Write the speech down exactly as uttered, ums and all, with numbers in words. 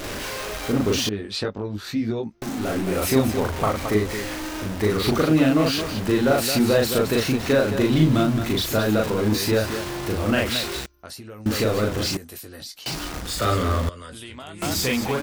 Bueno, pues eh, se ha producido la liberación por parte de los ucranianos de la ciudad estratégica de Liman, que está en la provincia de Donetsk. Así lo ha anunciado el presidente Zelensky. Se encuentra